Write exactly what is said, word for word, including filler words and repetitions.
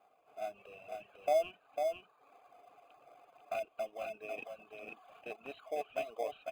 and, uh, and foam, foam, and, and when the when the, the this whole thing goes